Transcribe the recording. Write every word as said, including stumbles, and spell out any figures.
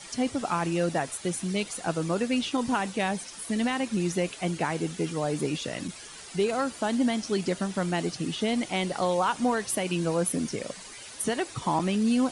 type of audio that's this mix of a motivational podcast, cinematic music, and guided visualization. They are fundamentally different from meditation and a lot more exciting to listen to. Instead of calming you